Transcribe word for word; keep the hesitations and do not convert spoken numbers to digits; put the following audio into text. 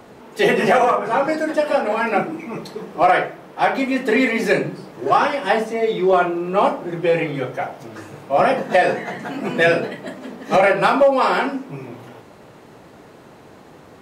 Dia jawab, sampai tu cakap no anak. Alright, I'll give you three reasons why I say you are not repairing your car. Alright, tell, tell. Alright, number one,